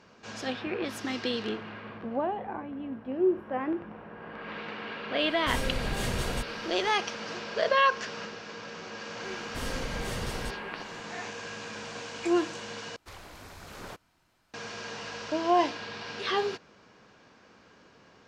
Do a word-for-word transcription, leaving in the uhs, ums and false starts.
So here is my baby. What are you doing, son? Lay back. Lay back. Lay back. Come on. Boy, you haven't